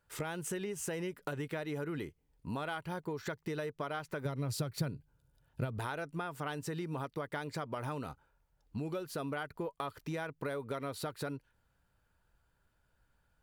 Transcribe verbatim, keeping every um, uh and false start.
फ्रान्सेली सैनिक अधिकारीहरूले मराठाको शक्तिलाई परास्त गर्न सक्छन् र भारतमा फ्रान्सेली महत्त्वाकांक्षा बढाउन मुगल सम्राटको अख्तियार प्रयोग गर्न सक्छन्।